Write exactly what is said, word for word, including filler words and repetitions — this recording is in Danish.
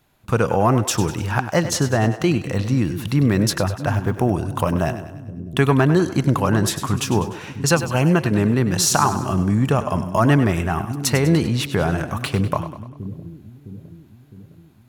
på det overnaturlige har altid været en del af livet for de mennesker, der har beboet Grønland. Dykker man ned i den grønlandske kultur, ja, så vrimler det nemlig med sagn og myter om åndemanere, talende isbjørne og kæmper.